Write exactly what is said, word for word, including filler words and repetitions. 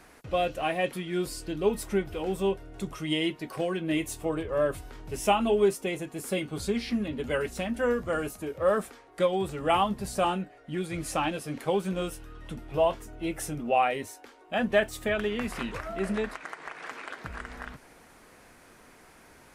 but I had to use the load script also to create the coordinates for the Earth. The Sun always stays at the same position in the very center, whereas the Earth goes around the Sun using sinus and cosinus to plot X and Y's. And that's fairly easy, isn't it?